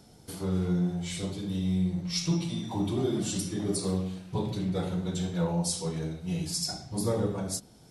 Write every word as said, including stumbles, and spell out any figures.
w świątyni sztuki, kultury i wszystkiego, co pod tym dachem będzie miało swoje miejsce. Pozdrawiam Państwa.